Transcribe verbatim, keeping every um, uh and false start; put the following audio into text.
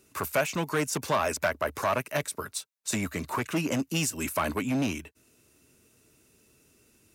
Professional grade supplies backed by product experts, so you can quickly and easily find what you need.